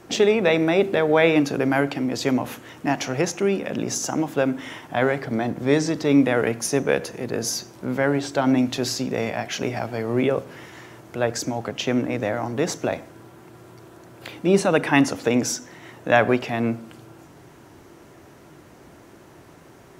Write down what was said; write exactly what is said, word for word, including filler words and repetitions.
Actually, they made their way into the American Museum of Natural History, at least some of them. I recommend visiting their exhibit. It is very stunning to see they actually have a real black smoker chimney there on display. These are the kinds of things that we can